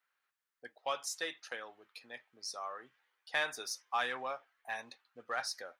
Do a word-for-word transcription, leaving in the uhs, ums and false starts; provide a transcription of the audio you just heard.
The Quad State Trail would connect Missouri, Kansas, Iowa, and Nebraska.